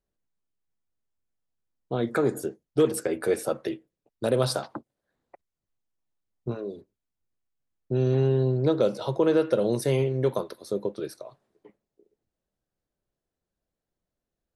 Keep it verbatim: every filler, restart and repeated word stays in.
まあ、いっかげつ、どうですか？ いっ ヶ月経って。慣れました？うん。うーん、なんか箱根だったら温泉旅館とかそういうことですか？